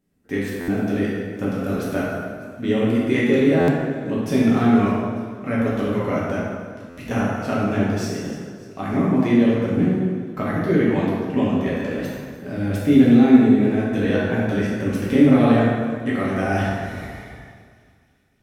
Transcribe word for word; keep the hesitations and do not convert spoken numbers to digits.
Tietysti näytteli tätä tällaista biologitieteilijää, mutta sen ainoa reportti oli koko ajan, että pitää saada näyte siitä. Ainoa motiivi oli tämmöinen karikatyyri luonnontieteilijästä. Stephen Lang-niminen näyttelijä näytteli sitten tämmöistä kenraalia, joka oli tää